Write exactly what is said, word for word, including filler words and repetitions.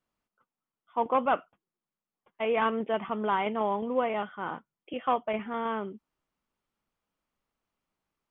เขาก็แบบพยายามจะทำร้ายน้องด้วยอะค่ะที่เข้าไปห้าม